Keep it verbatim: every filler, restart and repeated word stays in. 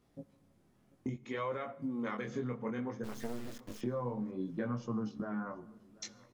y que ahora a veces lo ponemos demasiado en discusión y ya no solo es la,